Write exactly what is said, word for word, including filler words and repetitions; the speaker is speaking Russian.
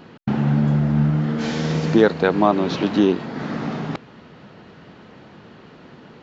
сбер ты обманываешь людей